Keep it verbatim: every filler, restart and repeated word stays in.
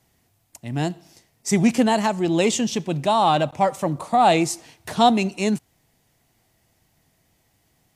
Amen? See, we cannot have relationship with God apart from Christ coming in.